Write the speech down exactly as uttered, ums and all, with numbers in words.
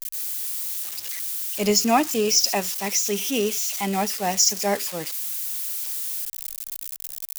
It is northeast of Bexley Heath and northwest of Dartford.